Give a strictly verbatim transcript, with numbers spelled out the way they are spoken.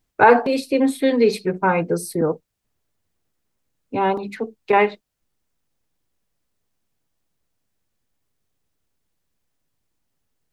Belki de içtiğimiz suyun da hiçbir faydası yok. Yani çok ger